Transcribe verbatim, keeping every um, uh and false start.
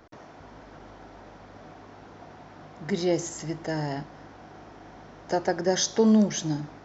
грязь святая то тогда что нужно